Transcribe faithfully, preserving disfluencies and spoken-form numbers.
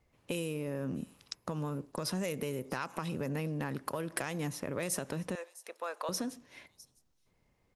eh, como cosas de, de, de tapas y venden alcohol, caña, cerveza, todo este tipo de cosas.